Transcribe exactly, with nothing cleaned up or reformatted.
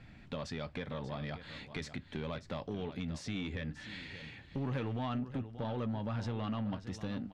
asiaa kerrallaan ja keskittyy ja laittaa all in siihen. Urheilu vaan tuppaa olemaan vähän sellainen ammattisten